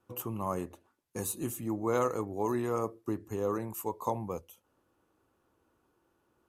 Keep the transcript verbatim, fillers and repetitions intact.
tonight, as if you were a warrior preparing for combat.